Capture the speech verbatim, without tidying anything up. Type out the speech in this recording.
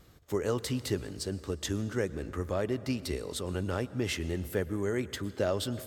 For L T Timmons and Platoon Dregman provided details on a night mission in February two thousand